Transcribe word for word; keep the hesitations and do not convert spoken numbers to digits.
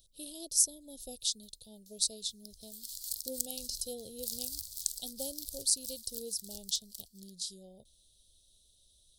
He had some affectionate conversation with him, remained till evening, and then proceeded to his mansion at Nijiô.